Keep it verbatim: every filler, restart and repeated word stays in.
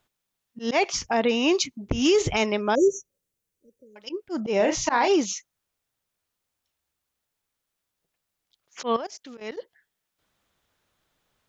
Let's arrange these animals according to their size. First, we'll